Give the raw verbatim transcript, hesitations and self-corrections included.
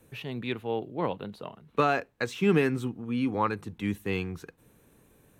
beautiful world and so on. But as humans, we wanted to do things